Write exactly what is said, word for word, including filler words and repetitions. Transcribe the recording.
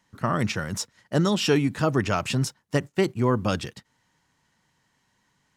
car insurance, and they'll show you coverage options that fit your budget.